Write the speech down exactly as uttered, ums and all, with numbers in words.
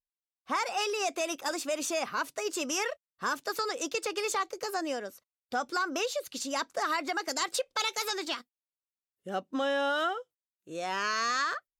Her elli Y T'lik alışverişe hafta içi bir, hafta sonu iki çekiliş hakkı kazanıyoruz. Toplam beş yüz kişi yaptığı harcama kadar çip para kazanacak. Yapma ya. Ya.